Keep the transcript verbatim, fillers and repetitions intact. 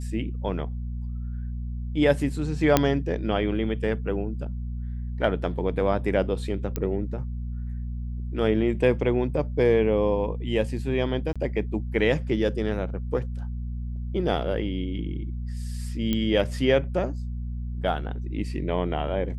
¿Sí o no? Y así sucesivamente, no hay un límite de preguntas. Claro, tampoco te vas a tirar doscientas preguntas. No hay límite de preguntas, pero... Y así sucesivamente hasta que tú creas que ya tienes la respuesta. Y nada, y si aciertas, ganas. Y si no, nada, eres